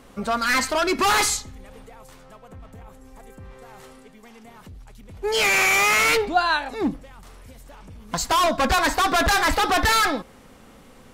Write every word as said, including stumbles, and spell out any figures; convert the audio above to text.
John Astro nih bos. Nyeng. Duar. Kasih tau badang, kasih tau badang, kasih tau badang.